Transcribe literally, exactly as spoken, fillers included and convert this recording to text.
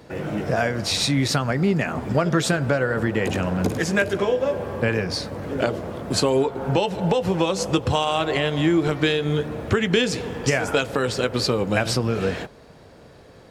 Uh, you sound like me now. One percent better every day, gentlemen. Isn't that the goal, though? It is. Uh, so both both of us, the pod and you, have been pretty busy yeah. since that first episode, man. Absolutely.